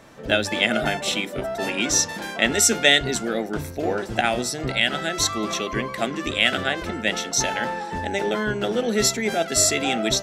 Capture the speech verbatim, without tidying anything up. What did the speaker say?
That was the Anaheim Chief of Police. And this event is where over four thousand Anaheim school children come to the Anaheim Convention Center, and they learn a little history about the city in which